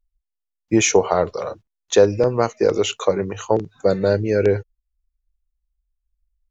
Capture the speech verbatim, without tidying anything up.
یه شوهر دارم. جدیداً وقتی ازش کاری میخوام و نمیاره